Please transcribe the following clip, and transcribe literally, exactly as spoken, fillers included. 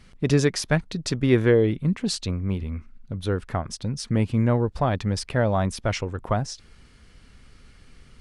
"It is expected to be a very interesting meeting," observed Constance, making no reply to Miss Caroline's special request.